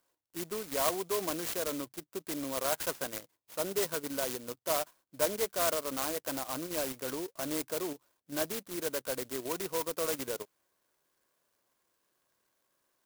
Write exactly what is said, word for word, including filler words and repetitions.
ಇದು ಯಾವುದೋ ಮನುಷ್ಯರನ್ನು ಕಿತ್ತು ತಿನ್ನುವ ರಾಕ್ಷಸನೇ, ಸಂದೇಹವಿಲ್ಲ ಎನ್ನುತ್ತಾ ದಂಗೆಕಾರರ ನಾಯಕನ ಅನುಯಾಯಿಗಳು ಅನೇಕರು ನದಿ ತೀರದ ಕಡೆಗೆ ಓಡಿ ಹೋಗತೊಡಗಿದರು.